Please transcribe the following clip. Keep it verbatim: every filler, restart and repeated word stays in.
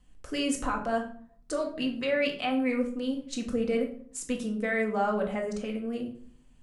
"Please, Papa, don't be very angry with me," she pleaded, speaking very low and hesitatingly.